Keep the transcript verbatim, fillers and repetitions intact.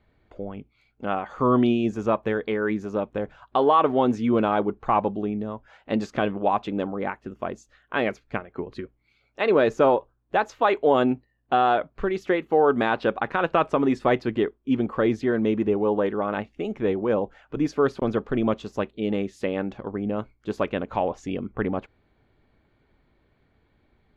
point. Uh, Hermes is up there. Ares is up there. A lot of ones you and I would probably know. And just kind of watching them react to the fights, I think that's kind of cool too. Anyway, so that's fight one. Uh, pretty straightforward matchup. I kind of thought some of these fights would get even crazier, and maybe they will later on. I think they will. But these first ones are pretty much just like in a sand arena, just like in a coliseum, pretty much.